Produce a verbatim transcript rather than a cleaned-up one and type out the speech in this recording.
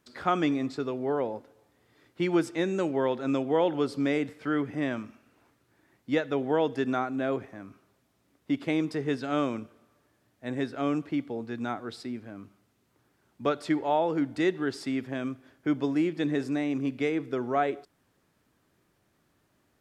coming into the world. He was in the world, and the world was made through him. Yet the world did not know him. He came to his own, and his own people did not receive him. But to all who did receive him, who believed in his name, he gave the right